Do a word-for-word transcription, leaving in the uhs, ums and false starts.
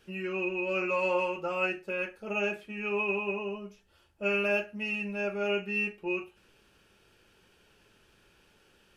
You, Lord, I take refuge. Let me never be put